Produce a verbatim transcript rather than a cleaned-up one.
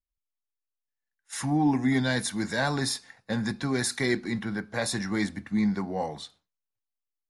Fool reunites with Alice and the two escape into the passageways between the walls.